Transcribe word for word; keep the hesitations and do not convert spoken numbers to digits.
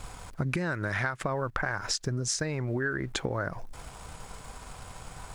Again, a half hour passed in the same weary toil.